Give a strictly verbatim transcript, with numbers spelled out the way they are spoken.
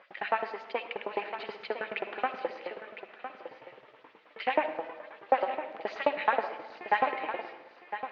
The fastest take forty inches two hundred process, two hundred process. Terrible. Well, the same houses, that houses.